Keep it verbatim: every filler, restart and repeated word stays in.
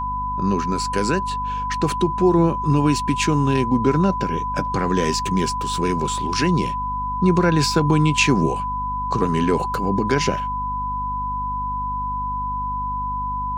Нужно сказать, что в ту пору новоиспеченные губернаторы, отправляясь к месту своего служения, не брали с собой ничего, кроме легкого багажа.